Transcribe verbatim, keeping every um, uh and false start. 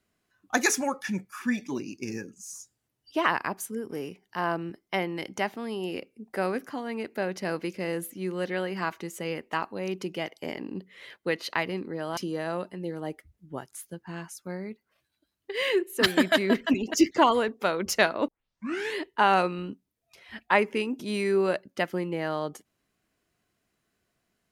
I guess more concretely is. Yeah, absolutely. Um, and definitely go with calling it Boto because you literally have to say it that way to get in, which I didn't realize. Tio, and they were like, what's the password? So you do need to call it Boto. Um, I think you definitely nailed